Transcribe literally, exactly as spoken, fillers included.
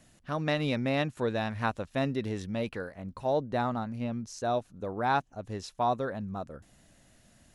How many a man for them hath offended his Maker, and called down on himself the wrath of his father and mother.